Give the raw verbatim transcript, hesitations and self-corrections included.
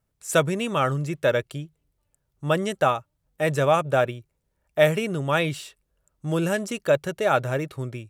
सभिनी माण्हुनि जी तरक़ी, मञता ऐं जवाबदारी अहिड़ी नुमाइश मुल्हनि जी कथ ते आधारित हूंदी।